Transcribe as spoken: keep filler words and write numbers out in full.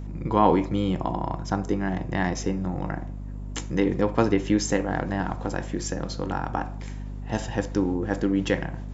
go out with me or something right then I say no right they of course they feel sad right then of course I feel sad also lah but have have to have to reject ah